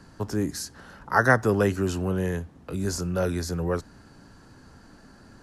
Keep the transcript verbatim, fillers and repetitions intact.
Celtics. I got the Lakers winning against the Nuggets in the rest.